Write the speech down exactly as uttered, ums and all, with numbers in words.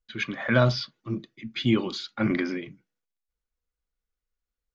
zwischen Hellas und Epirus angesehen.